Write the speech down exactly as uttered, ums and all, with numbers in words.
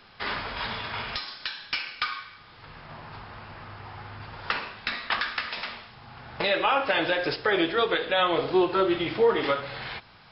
Yeah, a lot of times I have to spray the drill bit down with a little W D forty, but